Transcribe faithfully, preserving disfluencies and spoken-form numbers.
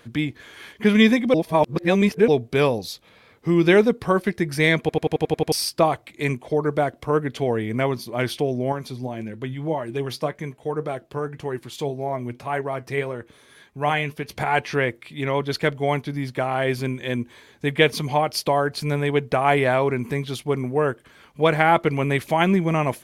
be, because when you think about how the Bills, who they're the perfect example stuck in quarterback purgatory. And that was, I stole Lawrence's line there, but you are, they were stuck in quarterback purgatory for so long with Tyrod Taylor, Ryan Fitzpatrick, you know, just kept going through these guys and, and they'd get some hot starts and then they would die out and things just wouldn't work. What happened when they finally went on a